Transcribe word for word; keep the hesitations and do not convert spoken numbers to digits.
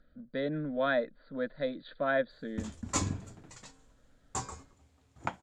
Ben Whites with H five soon.